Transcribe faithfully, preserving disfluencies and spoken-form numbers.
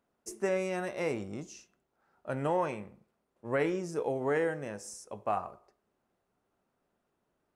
this day and age, annoying, raise awareness about.